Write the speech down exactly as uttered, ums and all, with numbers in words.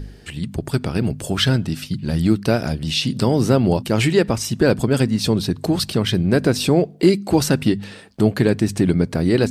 Julie pour préparer mon prochain défi, la Iota à Vichy, dans un mois. Car Julie a participé à la première édition de cette course qui enchaîne natation et course à pied. Donc elle a testé le matériel,